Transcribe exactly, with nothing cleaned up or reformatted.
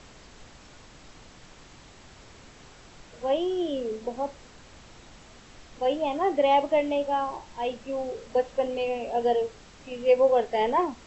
वही बहुत, वही है ना, ग्रैब करने का आईक्यू बचपन में अगर चीजें वो करता है ना,